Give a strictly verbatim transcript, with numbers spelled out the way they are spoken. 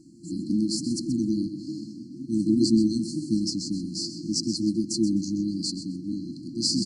And that's, that's part of the, you know, the reason we have fantasy shows is because we get to enjoy something wild. But this is